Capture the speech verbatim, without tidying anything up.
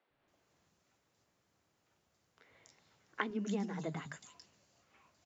А не мне надо так.